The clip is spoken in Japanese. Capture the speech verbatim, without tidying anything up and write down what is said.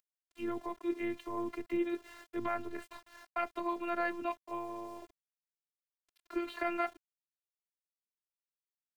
色濃く影響を受けているバンドですと。アットホームなライブの空気感が